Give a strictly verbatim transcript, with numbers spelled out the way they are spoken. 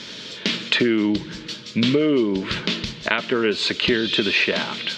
to move after it is secured to the shaft.